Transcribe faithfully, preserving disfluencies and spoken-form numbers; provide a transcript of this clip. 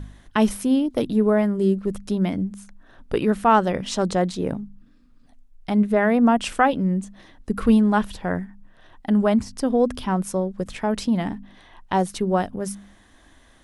I see that you are in league with demons, but your father shall judge you." And very much frightened, the queen left her, and went to hold counsel with Troutina as to what was